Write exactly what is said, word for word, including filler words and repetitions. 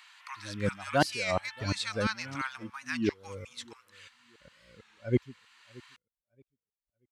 les années Mardac, avec un designer qui, euh, avec le